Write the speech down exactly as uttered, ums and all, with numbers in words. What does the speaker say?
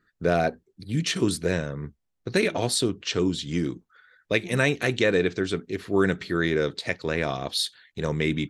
that you chose them, but they also chose you. Like, and I, I get it. If there's a, if we're in a period of tech layoffs, you know, maybe